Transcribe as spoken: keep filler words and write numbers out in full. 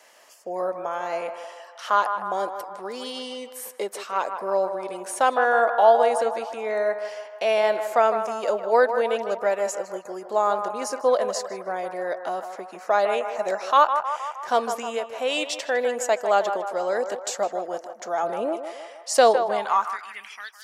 For my hot month reads, it's Hot Girl Reading Summer, always over here. And from the award-winning librettist of Legally Blonde, the musical, and the screenwriter of Freaky Friday, Heather Hach, comes the page-turning psychological thriller, The Trouble with Drowning. So when author Eden Hart